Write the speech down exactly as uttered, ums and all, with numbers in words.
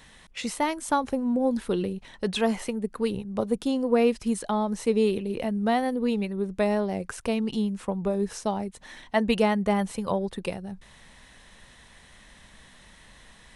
She sang something mournfully, addressing the queen, but the king waved his arm severely, and men and women with bare legs came in from both sides and began dancing all together.